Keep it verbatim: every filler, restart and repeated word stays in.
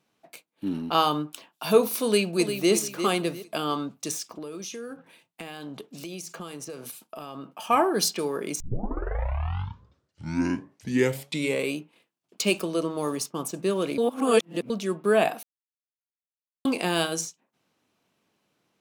Mhm. Um, hopefully, with this kind of, um, disclosure and these kinds of, um, horror stories the FDA take a little more responsibility. Hold your breath. As